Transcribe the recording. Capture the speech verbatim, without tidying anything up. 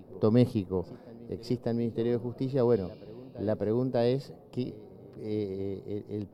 México exista el Ministerio de Justicia, bueno, la pregunta es que eh, el, el